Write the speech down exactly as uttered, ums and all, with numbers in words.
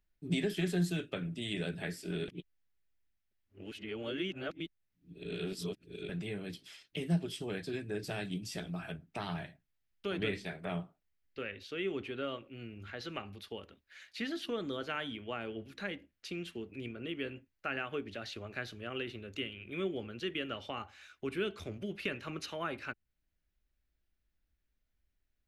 你的学生是本地人还是我学我力那边呃说呃本地人为主？诶，那不错诶，这个人才影响嘛很大诶，我没有对对想到。对，所以我觉得嗯还是蛮不错的。其实除了哪吒以外，我不太清楚你们那边大家会比较喜欢看什么样类型的电影，因为我们这边的话，我觉得恐怖片他们超爱看。